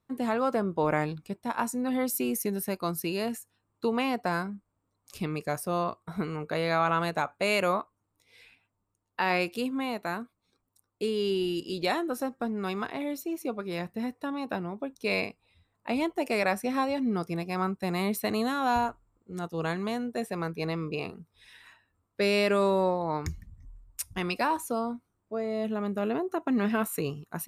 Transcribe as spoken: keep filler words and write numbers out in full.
es algo temporal, que estás haciendo ejercicio, entonces consigues tu meta, que en mi caso nunca llegaba a la meta, pero a X meta, y, y ya, entonces pues no hay más ejercicio porque llegaste a esta meta, ¿no? Porque hay gente que gracias a Dios no tiene que mantenerse ni nada, naturalmente se mantienen bien. Pero en mi caso, pues lamentablemente pues no es así. Así